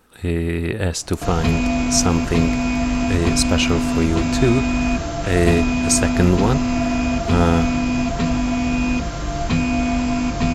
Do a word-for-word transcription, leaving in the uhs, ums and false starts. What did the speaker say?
uh, has to find something uh, special for you too. Uh, a second one. Uh,